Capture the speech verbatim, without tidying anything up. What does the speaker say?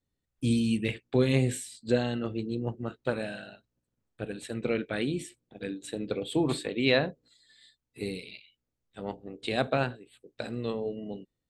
y después ya nos vinimos más para, para el centro del país, para el centro sur sería. Eh, estamos en Chiapas disfrutando un montón.